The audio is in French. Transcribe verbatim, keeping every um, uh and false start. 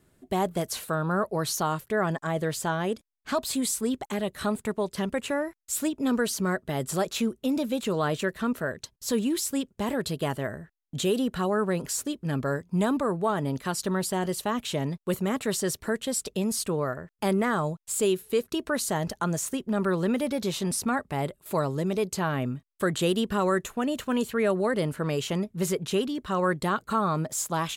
Bed that's firmer or softer on either side? Helps you sleep at a comfortable temperature? Sleep Number Smart Beds let you individualize your comfort, so you sleep better together. J D Power ranks Sleep Number number one in customer satisfaction with mattresses purchased in-store. And now, save fifty percent on the Sleep Number Limited Edition Smart Bed for a limited time. For J D Power twenty twenty-three award information, visit j d power dot com slash